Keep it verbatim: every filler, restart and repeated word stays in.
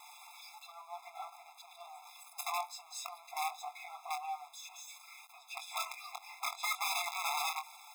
So I'm looking up and it's just a drops and silver drops up here by them. It's just, it's just like, it's just like,